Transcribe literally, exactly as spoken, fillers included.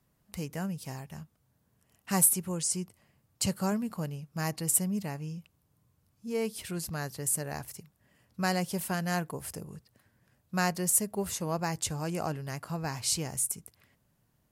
پیدا می کردم. هستی پرسید چه کار می کنی؟ مدرسه می روی؟ یک روز مدرسه رفتیم. ملکه فنر گفته بود. مدرسه گفت شما بچه های آلونک ها وحشی هستید.